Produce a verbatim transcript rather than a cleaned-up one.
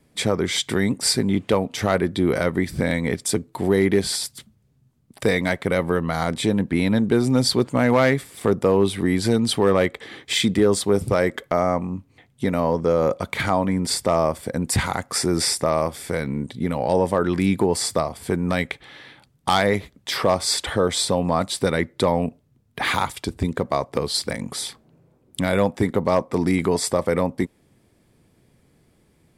each other's strengths and you don't try to do everything. It's the greatest thing I could ever imagine being in business with my wife for those reasons, where like she deals with like, um, you know, the accounting stuff and taxes stuff and, you know, all of our legal stuff. And like, I trust her so much that I don't have to think about those things. I don't think about the legal stuff. I don't think